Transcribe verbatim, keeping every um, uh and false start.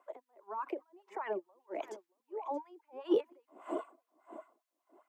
Rocket Money try to lower it. You only pay if they pay.